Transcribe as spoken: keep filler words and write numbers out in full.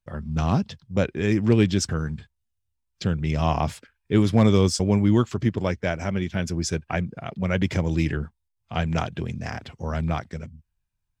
are not, but it really just turned, turned me off. It was one of those, when we work for people like that, how many times have we said, I'm, uh, when I become a leader, I'm not doing that, or I'm not going to